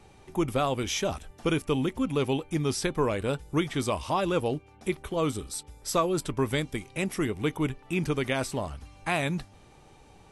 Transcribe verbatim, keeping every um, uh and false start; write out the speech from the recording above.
liquid valve is shut, but if the liquid level in the separator reaches a high level, it closes, so as to prevent the entry of liquid into the gas line. And